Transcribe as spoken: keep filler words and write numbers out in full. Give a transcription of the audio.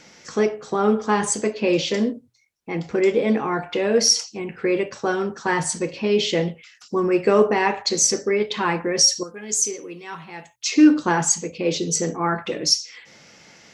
click Clone Classification and put it in Arctos and create a clone classification. When we go back to Cypria tigris, we're going to see that we now have two classifications in Arctos.